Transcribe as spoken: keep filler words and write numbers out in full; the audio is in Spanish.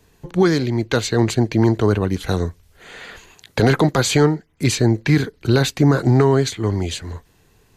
No puede limitarse a un sentimiento verbalizado. Tener compasión y sentir lástima no es lo mismo.